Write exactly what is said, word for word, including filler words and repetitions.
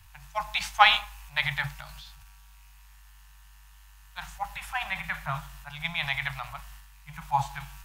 and forty-five negative terms. There are forty-five negative terms, that will give me a negative number into positive